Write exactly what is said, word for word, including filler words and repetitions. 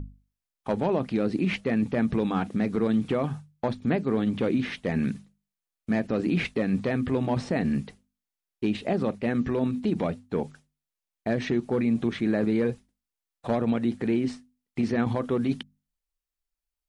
Ha valaki az Isten templomát megrontja, azt megrontja Isten, mert az Isten temploma szent, és ez a templom ti vagytok. Első Korintusi levél, harmadik rész, tizenhatodik